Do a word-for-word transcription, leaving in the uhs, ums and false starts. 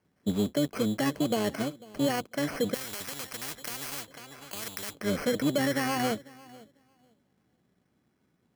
ये तो चिंता की बात है कि आपका शुगर प्रेशर भी बढ़ रहा है।